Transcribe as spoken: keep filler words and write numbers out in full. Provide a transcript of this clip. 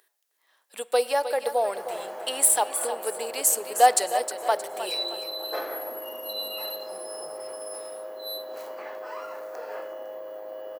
ਰੁਪਈਆ ਕਢਵਾਉਣ ਦੀ ਇਹ ਸਭ ਤੋਂ ਵਧੇਰੇ ਸੁਵਿਧਾਜਨਕ ਪੱਧਤੀ ਹੈ।